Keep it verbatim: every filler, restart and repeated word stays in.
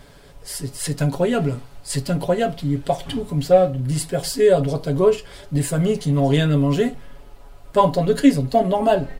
C'est, c'est incroyable. C'est incroyable qu'il y ait partout comme ça, dispersés à droite à gauche, des familles qui n'ont rien à manger. Pas en temps de crise, en temps normal.